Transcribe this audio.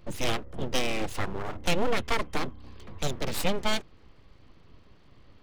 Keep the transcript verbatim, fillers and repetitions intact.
de Zamora. En una carta, el presidente